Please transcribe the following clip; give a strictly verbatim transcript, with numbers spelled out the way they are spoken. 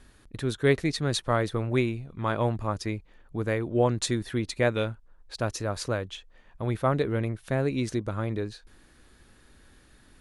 It was greatly to my surprise when we, my own party, with a one, two, three together, started our sledge, and we found it running fairly easily behind us.